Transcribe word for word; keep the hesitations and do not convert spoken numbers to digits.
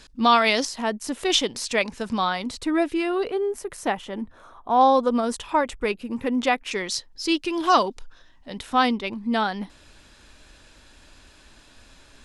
Marius had sufficient strength of mind to review in succession all the most heartbreaking conjectures, seeking hope, and finding none.